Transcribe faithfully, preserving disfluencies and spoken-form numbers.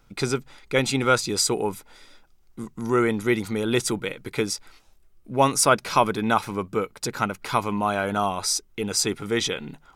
because of going to university has sort of ruined reading for me a little bit, because once I'd covered enough of a book to kind of cover my own arse in a supervision,